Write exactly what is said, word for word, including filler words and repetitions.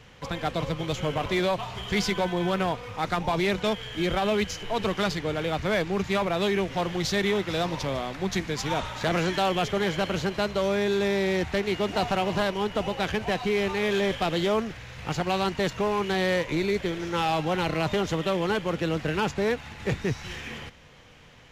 Está en catorce puntos por partido, físico muy bueno a campo abierto, y Radovic, otro clásico de la Liga A C B. Murcia, Obradoiro, un jugador muy serio y que le da mucho, mucha intensidad. Se ha presentado el Baskonia, se está presentando el eh, técnico contra Zaragoza. De momento poca gente aquí en el eh, pabellón. Has hablado antes con eh, Ili, tiene una buena relación sobre todo con él porque lo entrenaste.